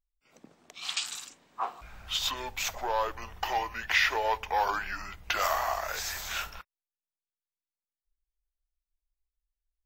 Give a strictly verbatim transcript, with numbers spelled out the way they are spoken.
Subscribe and comic shot or you die.